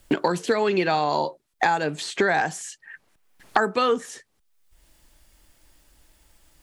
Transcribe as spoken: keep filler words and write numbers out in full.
or throwing it all out of stress are both